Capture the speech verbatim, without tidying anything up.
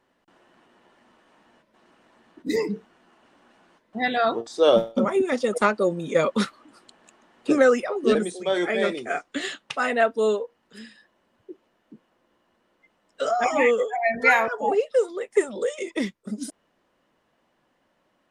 Hello. What's up? Why you got your taco meat out? Really? I'm going Let to sleep. I ain't gonna pineapple. Oh, pineapple. He just licked his lips.